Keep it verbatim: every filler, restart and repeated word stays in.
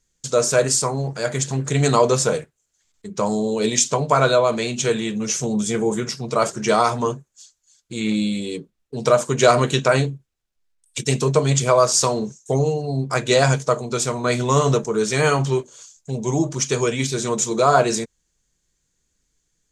da série são é a questão criminal da série. Então, eles estão paralelamente ali nos fundos envolvidos com tráfico de arma, e um tráfico de arma que, tá em, que tem totalmente relação com a guerra que está acontecendo na Irlanda, por exemplo, com grupos terroristas em outros lugares.